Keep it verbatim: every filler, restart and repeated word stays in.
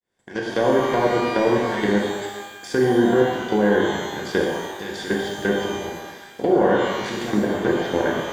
And this is always positive, it's always negative. So you revert to polarity. That's it. It's, it's, there's, or if you come down this way,